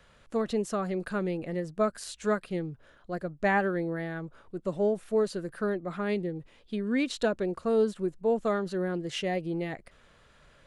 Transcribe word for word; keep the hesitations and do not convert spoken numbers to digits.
Thornton saw him coming, and his buck struck him like a battering ram with the whole force of the current behind him. He reached up and closed with both arms around the shaggy neck.